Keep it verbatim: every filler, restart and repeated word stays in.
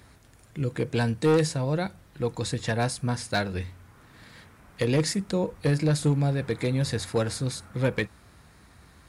Lo que plantees ahora lo cosecharás más tarde. El éxito es la suma de pequeños esfuerzos repetidos.